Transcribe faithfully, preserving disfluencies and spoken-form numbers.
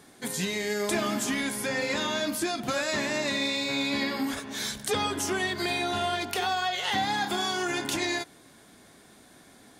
You, don't you say I'm to blame. Don't treat me like I am.